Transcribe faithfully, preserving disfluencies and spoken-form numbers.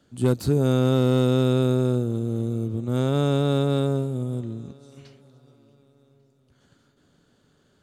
جتبنا